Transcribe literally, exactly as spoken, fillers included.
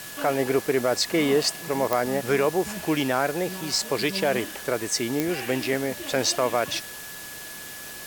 lokalnej grupy rybackiej jest promowanie wyrobów kulinarnych i spożycia ryb. Tradycyjnie już będziemy częstować